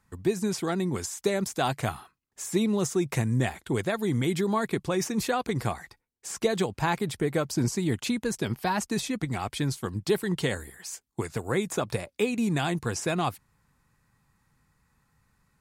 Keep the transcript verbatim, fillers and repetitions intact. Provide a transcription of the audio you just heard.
your business running with Stamps dot com. Seamlessly connect with every major marketplace and shopping cart. Schedule package pickups and see your cheapest and fastest shipping options from different carriers with rates up to eighty-nine percent off.